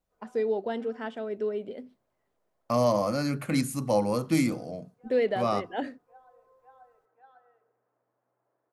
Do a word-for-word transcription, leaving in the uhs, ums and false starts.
所以我关注他稍微多一点。哦，那就是克里斯保罗的队友，对的，对是吧？的。